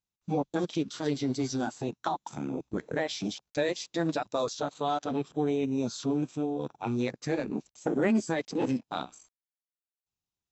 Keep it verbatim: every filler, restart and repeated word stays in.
Molti fragili la fetta con quelle stesse da posta fatta di fuori sul fu a mia terra. Rings like to